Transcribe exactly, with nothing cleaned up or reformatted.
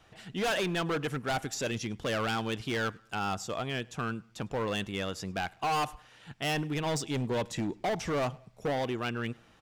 You got a number of different graphics settings you can play around with here. Uh, so I'm going to turn temporal anti-aliasing back off. And we can also even go up to ultra quality rendering.